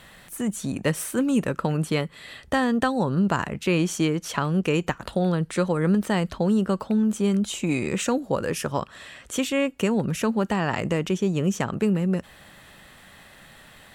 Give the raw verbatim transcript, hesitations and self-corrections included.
自己的私密的空间，但当我们把这些墙给打通了之后，人们在同一个空间去生活的时候，其实给我们生活带来的这些影响并没没